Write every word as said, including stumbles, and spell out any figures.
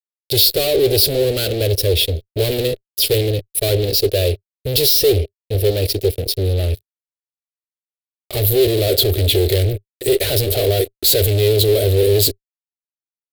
Just start with a small amount of meditation, one minute, three minutes, five minutes a day, and just see if it makes a difference in your life. I've really liked talking to you again. It hasn't felt like seven years or whatever it is.